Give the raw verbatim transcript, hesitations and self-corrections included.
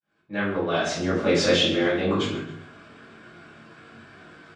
Nevertheless, in your place I should marry an Englishman.